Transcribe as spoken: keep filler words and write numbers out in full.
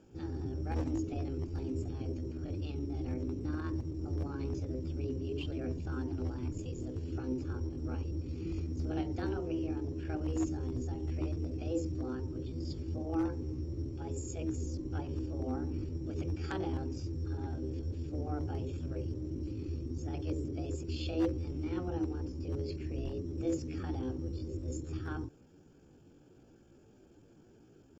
uh, reference data planes that I have to put in that are not aligned to the three mutually orthogonal axes of front, top, and right. So what I've done over here on the Pro E side is I've created the base block, which is four by six by four with a cutout of four by three. So that gives the basic shape, and now what I want to do is create this cutout, which is this top